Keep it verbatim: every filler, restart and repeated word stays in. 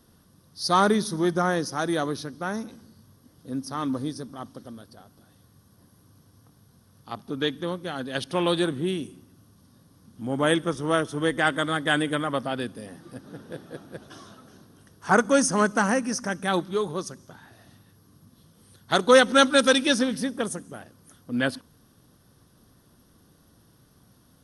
सारी सुविधाएं, सारी आवश्यकताएं इंसान वहीं से प्राप्त करना चाहता है। आप तो देखते हो कि आज एस्ट्रोलॉजर भी मोबाइल पर सुबह सुबह क्या करना क्या नहीं करना बता देते हैं। हर कोई समझता है कि इसका क्या उपयोग हो सकता है, हर कोई अपने अपने तरीके से विकसित कर सकता है।